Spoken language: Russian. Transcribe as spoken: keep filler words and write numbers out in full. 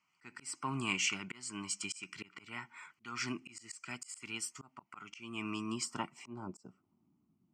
как исполняющий обязанности секретаря, должен изыскать средства по поручению министра финансов.